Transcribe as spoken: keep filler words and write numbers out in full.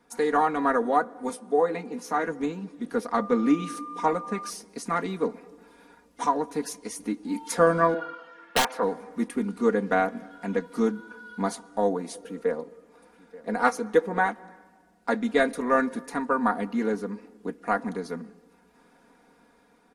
stayed on no matter what was boiling inside of me, because I believe politics is not evil. Politics is the eternal battle between good and bad, and the good must always prevail. And as a diplomat, I began to learn to temper my idealism with pragmatism.